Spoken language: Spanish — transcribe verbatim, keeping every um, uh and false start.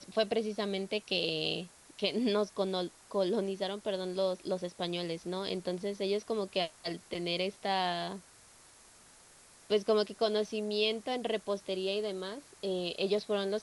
fue precisamente que que nos conol colonizaron, perdón, los los españoles, ¿no? Entonces, ellos como que al tener esta, pues, como que conocimiento en repostería y demás, eh, ellos fueron los